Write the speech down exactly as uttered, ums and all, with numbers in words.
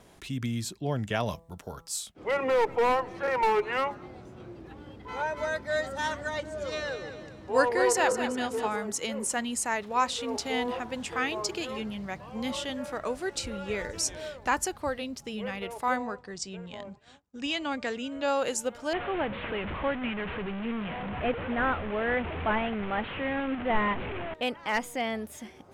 P B's Lauren Gallup reports. Windmill Farm, shame on you. Our workers have rights too. Workers at Windmill Farms in Sunnyside, Washington have been trying to get union recognition for over two years. That's according to the United Farm Workers Union. Leonor Galindo is the political legislative coordinator for the union. It's not worth buying mushrooms that, in essence,